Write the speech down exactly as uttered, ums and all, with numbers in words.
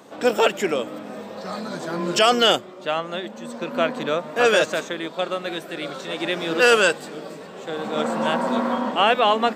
kırkar kilo. Canlı, canlı. Canlı. Canlı üç yüz kırkar kilo. Evet. Arkadaşlar şöyle yukarıdan da göstereyim. İçine giremiyoruz. Evet. Şöyle görsünler. Abi almak